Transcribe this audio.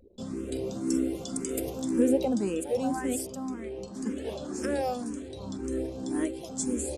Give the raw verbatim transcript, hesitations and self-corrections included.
Who's it gonna be? Who do you think? Um, I can choose.